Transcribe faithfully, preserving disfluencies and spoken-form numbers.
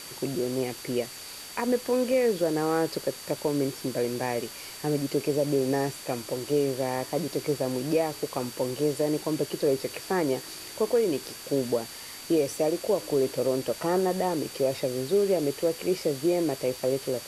kujionea pia. Amepongezwa na watu katika comments mbalimbali. Amejitokeza Billnass kampongeza, akajitokeza Mwijaku kampongeza, ni kwamba kitu alichokifanya kwa kweli ni kikubwa. Yes, alikuwa kule Toronto, Canada, amekiwasha vizuri, ametuwakilisha vyema taifa letu la